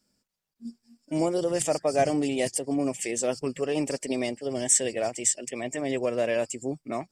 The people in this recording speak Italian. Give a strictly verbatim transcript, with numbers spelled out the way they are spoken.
Un mondo dove far pagare un biglietto è come un'offesa, la cultura e l'intrattenimento devono essere gratis, altrimenti è meglio guardare la tivù, no?